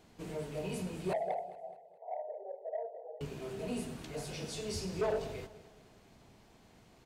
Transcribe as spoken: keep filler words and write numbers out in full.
gli organismi di gli organismi, le associazioni simbiotiche.